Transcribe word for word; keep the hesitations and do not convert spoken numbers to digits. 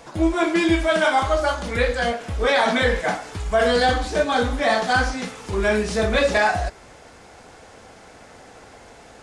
Kumbe mimi fanya makosa kuleta wewe Amerika. Badala ya kusema lugha ya kazi unanisemesha